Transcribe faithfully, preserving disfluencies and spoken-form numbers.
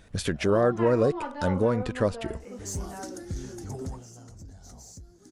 Mister Gerard Roylake, I'm going to trust you.